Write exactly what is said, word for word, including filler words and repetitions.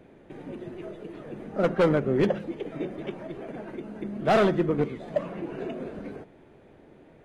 ëkkal na ko it dara la ci bëggatul